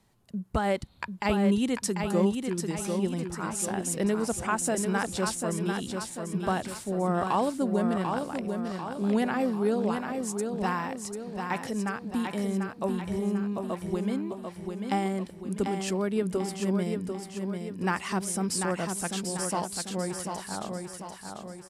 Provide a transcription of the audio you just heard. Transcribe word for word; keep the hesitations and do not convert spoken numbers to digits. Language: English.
But, but I needed to I go needed through to this healing process. And it was a process not just for me, but for all of the women in my life. When I realized that I could not be in a room of women and the majority of those women not have some sort of sexual assault story to tell.